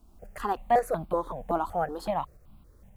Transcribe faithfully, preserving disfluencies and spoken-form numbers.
คาแรคเตอร์ส่วนตัวของตัวละครไม่ใช่หรอ